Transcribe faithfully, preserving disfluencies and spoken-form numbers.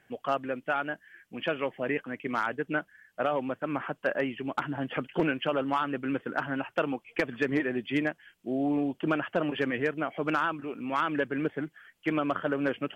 مقابله نتاعنا ونشجعوا فريقنا كما عادتنا. راهو ما ثم حتى اي جمهور، احنا نحب تكون ان شاء الله المعامله بالمثل، احنا نحترموا كيف الجماهير اللي تجينا وكما نحترموا جماهيرنا، وحب نعاملوا المعامله بالمثل كما ما خلوناش ندخل